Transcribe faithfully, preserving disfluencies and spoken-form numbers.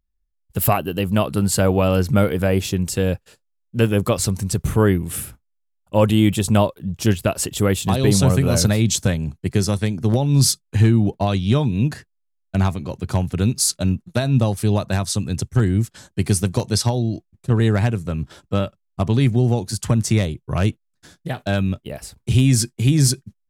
the fact that they've not done so well as motivation to that they've got something to prove? Or do you just not judge that situation as I being one of those? I also think that's an age thing, because I think the ones who are young and haven't got the confidence, and then they'll feel like they have something to prove because they've got this whole career ahead of them. But I believe Will Vaulks is twenty-eight, right? Yeah. Um, yes. He's he's